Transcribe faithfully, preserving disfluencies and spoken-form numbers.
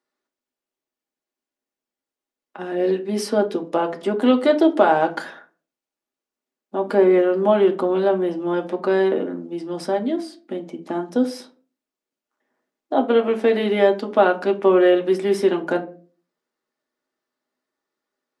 A Elvis o a Tupac. Yo creo que a Tupac, aunque debieron morir como en la misma época, de los mismos años, veintitantos. No, pero preferiría a Tupac, el pobre Elvis lo hicieron